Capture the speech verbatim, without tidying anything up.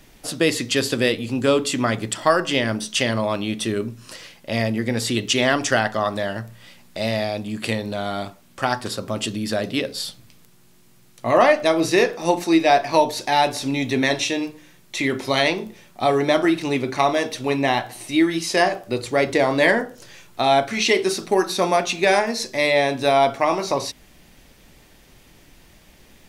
That's the basic gist of it. You can go to my Guitar Jams channel on YouTube, and you're going to see a jam track on there, and you can uh, practice a bunch of these ideas. Alright, that was it. Hopefully that helps add some new dimension to your playing. Uh, remember, you can leave a comment to win that theory set that's right down there. I uh, appreciate the support so much, you guys, and uh, I promise I'll see